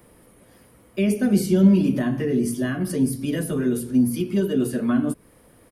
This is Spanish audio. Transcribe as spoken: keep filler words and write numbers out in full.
Esta visión militante del Islam se inspira sobre los principios de los hermanos